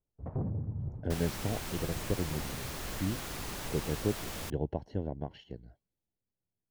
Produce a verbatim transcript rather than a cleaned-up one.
Un instant, ils restèrent immobiles, puis, côte à côte, ils repartirent vers Marchiennes.